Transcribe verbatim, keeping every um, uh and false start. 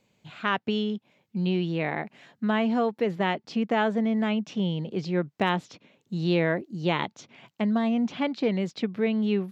Happy New Year. My hope is that two thousand nineteen is your best year yet. And my intention is to bring you